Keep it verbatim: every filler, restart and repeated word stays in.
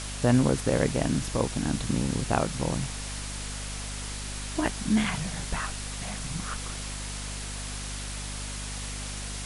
Then was there again spoken unto me without voice. What matter about their mockery?